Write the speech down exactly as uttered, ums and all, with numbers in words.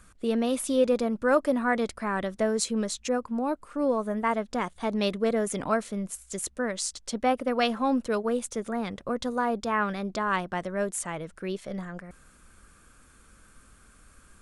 The emaciated and broken-hearted crowd of those whom a stroke more cruel than that of death had made widows and orphans dispersed to beg their way home through a wasted land or to lie down and die by the roadside of grief and hunger.